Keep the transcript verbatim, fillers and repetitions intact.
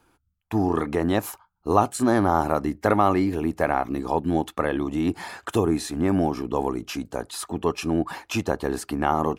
Turgenev, lacné náhrady trvalých literárnych hodnôt pre ľudí, ktorí si nemôžu dovoliť čítať skutočnú, čitateľsky náročnú